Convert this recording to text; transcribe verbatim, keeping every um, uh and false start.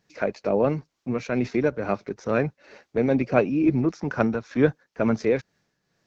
dauern und wahrscheinlich fehlerbehaftet sein. Wenn man die K I eben nutzen kann dafür, kann man sehr